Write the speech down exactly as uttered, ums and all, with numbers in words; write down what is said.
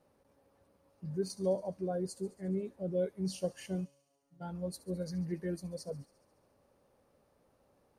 This law applies to any other instruction manuals possessing details on the subject.